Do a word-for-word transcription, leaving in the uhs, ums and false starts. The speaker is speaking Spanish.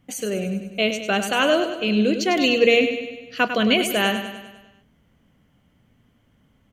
Wrestling es basado en lucha libre japonesa.